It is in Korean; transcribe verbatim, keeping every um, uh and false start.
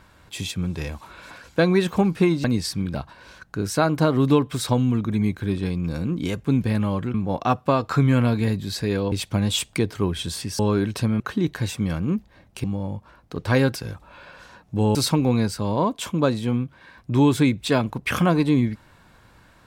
주시면 돼요. 백뮤직 홈페이지에 있습니다. 그 산타 루돌프 선물 그림이 그려져 있는 예쁜 배너를 뭐 아빠 금연하게 해주세요 게시판에 쉽게 들어오실 수 있어요. 뭐 이를테면 클릭하시면 뭐 또 다이어트요. 뭐 성공해서 청바지 좀 누워서 입지 않고 편하게 좀 입.